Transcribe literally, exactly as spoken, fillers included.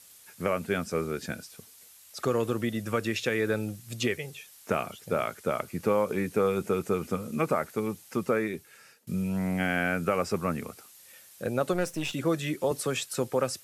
gwarantująca zwycięstwo. Skoro odrobili dwadzieścia jeden w dziewięć. Tak, tak, tak. I to, i to, to, to, to no tak, to tutaj mm, Dallas obroniło to. Natomiast jeśli chodzi o coś, co po raz